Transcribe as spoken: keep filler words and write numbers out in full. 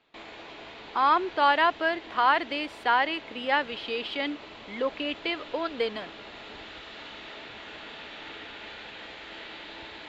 आमतौरा पर थाह्‌र दे सारे क्रियाविशेशण लोकेटिव होंदे न।